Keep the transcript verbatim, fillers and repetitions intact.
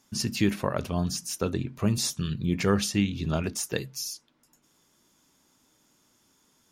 Institute for Advanced Study, Princeton, New Jersey, United States.